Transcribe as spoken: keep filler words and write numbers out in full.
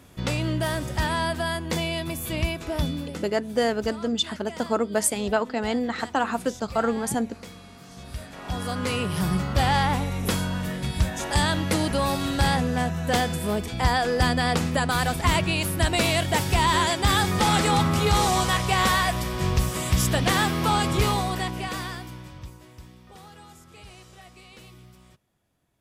بجد بجد مش حفلات تخرج بس، يعني بقوا كمان حتى لو حفلة تخرج مثلا تبقى nem tudom melletted vagy ellened, de már az egész nem érdekel. Nem vagyok jó neked, s te nem vagy jó nekem.